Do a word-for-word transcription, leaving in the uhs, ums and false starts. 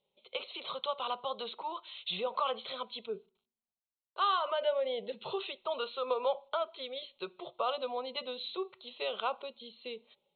Exfiltre-toi par la porte de secours, je vais encore la distraire un petit peu. Ah, Madame Onide, profitons de ce moment intimiste pour parler de mon idée de soupe qui fait rapetisser.